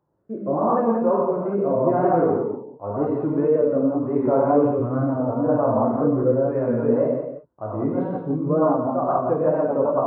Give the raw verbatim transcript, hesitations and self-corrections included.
online property ಅಭಿಯಾನಗಳು ಆದಷ್ಟು ಬೇಗ ತಮ್ಮ ಬೇಕಾಗುವಷ್ಟು ಹಣನ ಸಂಗ್ರಹ ಮಾಡ್ಕೊಂಡು ಬಿಡೋದಾದ್ರೆ ಅಂದ್ರೆ ಅದು ಇನ್ನಷ್ಟು ಸುಲಭ ಅಂತ ಆಶ್ಚರ್ಯ